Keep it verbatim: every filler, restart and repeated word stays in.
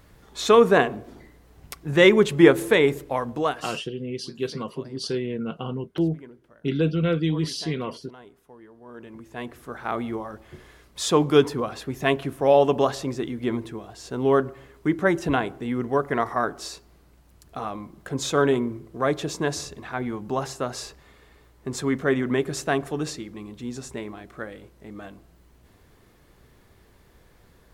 then, they which be of faith are blessed. عشرين يسجسنا فضل سينا أنوتو إلا دون ذي وسينا for your word, and we thank you for how you are so good to us. We thank you for all the blessings that you've given to us. And Lord, we pray tonight that you would work in our hearts um, concerning righteousness and how you have blessed us. And so we pray that you would make us thankful this evening. In Jesus' name I pray. Amen.